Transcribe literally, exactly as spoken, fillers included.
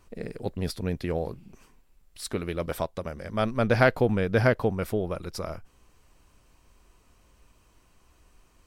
eh, åtminstone inte jag skulle vilja befatta mig med. Men, men det här kommer, det här kommer få väldigt så här